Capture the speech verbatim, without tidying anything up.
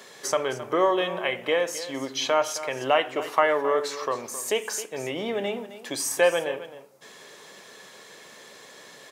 For example, in Berlin, I guess you just can light your fireworks from six in the evening to seven in